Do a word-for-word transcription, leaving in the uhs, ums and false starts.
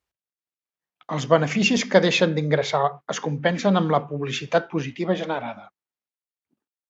Els beneficis que deixen d'ingressar es compensen amb la publicitat positiva generada.